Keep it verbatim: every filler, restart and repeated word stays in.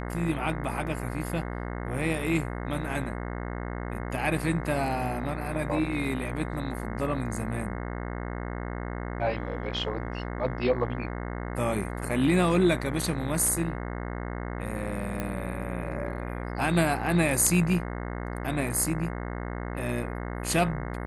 ابتدي معاك بحاجة خفيفة، وهي ايه؟ من انا. انت عارف انت، من انا اه دي لعبتنا المفضلة من زمان. ايوه يا باشا، ودي ودي يلا بينا. طيب خليني اقول لك يا باشا ممثل. آه انا انا يا سيدي، انا يا سيدي آه شاب